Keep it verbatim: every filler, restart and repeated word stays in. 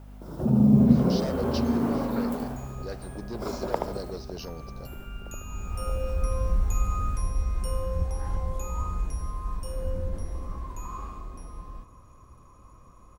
Słyszałem ci jak gdyby zranionego zwierzątka.